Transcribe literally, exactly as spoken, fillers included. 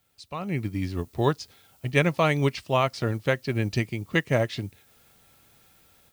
Responding to these reports, identifying which flocks are infected and taking quick action